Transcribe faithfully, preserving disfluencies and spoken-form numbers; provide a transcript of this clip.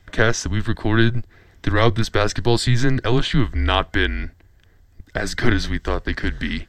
podcasts that we've recorded throughout this basketball season, L S U have not been as good as we thought they could be.